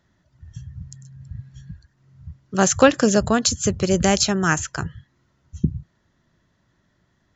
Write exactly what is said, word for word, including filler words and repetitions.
во сколько закончится передача маска